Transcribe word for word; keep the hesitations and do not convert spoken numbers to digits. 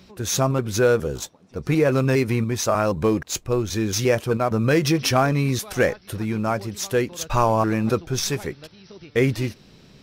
To some observers, the P L A Navy missile boats poses yet another major Chinese threat to the United States power in the Pacific. eighty